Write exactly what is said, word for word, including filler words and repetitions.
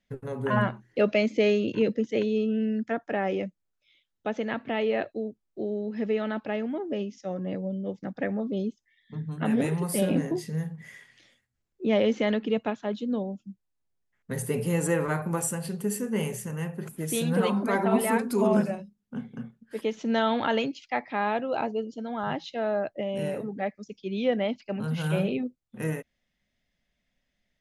final do ano? Ah, eu pensei, eu pensei em ir pra praia. Passei na praia, o, o Réveillon na praia uma vez só, né? O Ano Novo na praia uma vez, Uhum, há é bem muito tempo. emocionante, né? E aí esse ano eu queria passar de novo. Mas tem que reservar com bastante antecedência, né? Porque Sim, tu tem que senão paga começar a uma olhar fortuna. agora. Porque senão, além de ficar caro, às vezes você não acha é, o É, lugar que você queria, né? Fica muito aham, cheio. é.